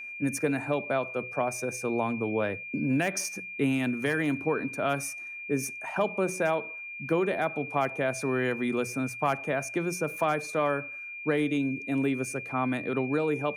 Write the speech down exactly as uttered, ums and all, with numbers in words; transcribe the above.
and it's going to help out the process along the way. Next, and very important to us, is help us out. Go to Apple Podcasts or wherever you listen to this podcast. Give us a five-star rating and leave us a comment. It'll really help